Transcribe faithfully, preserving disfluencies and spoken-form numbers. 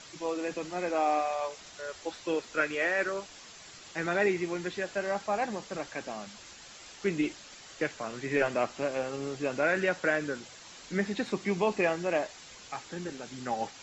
tipo deve tornare da un posto straniero e magari tipo invece di stare a Palermo stare a Catania, quindi che fa? Non si deve andare, a, non si deve andare lì a prenderlo. Mi è successo più volte di andare a prenderla di notte